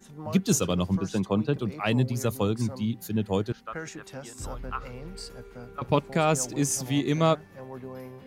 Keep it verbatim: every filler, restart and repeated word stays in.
gibt es aber noch ein bisschen Content und eine dieser Folgen, die findet heute statt. Der Podcast ist wie immer